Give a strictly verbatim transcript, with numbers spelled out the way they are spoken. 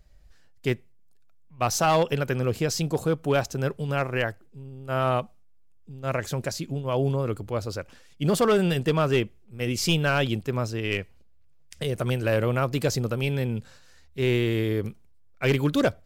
que basado en la tecnología cinco G puedas tener una, reac- una, una reacción casi uno a uno de lo que puedas hacer. Y no solo en, en temas de medicina y en temas de eh, también la aeronáutica, sino también en eh, agricultura.